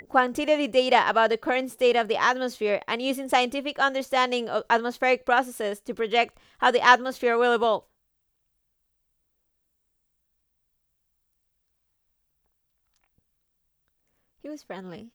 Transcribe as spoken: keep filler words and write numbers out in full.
quantitative data about the current state of the atmosphere and using scientific understanding of atmospheric processes to project how the atmosphere will evolve. He was friendly.